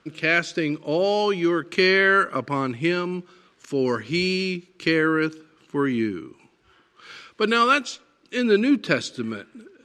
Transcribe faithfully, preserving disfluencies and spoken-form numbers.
casting all your care upon him, for he careth for you. But now that's in the New Testament.